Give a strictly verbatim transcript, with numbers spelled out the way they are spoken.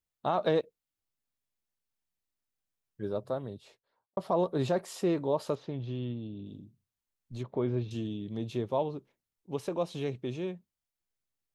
Ah, é, exatamente. Mas fala- Já que você gosta assim de, de coisas de medieval, você gosta de R P G?